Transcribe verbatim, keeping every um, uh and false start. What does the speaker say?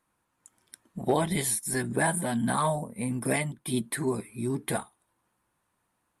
What is the weather now in Grand Detour, Utah?